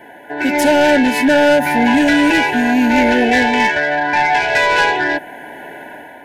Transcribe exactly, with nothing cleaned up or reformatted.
The time is now for you to heal.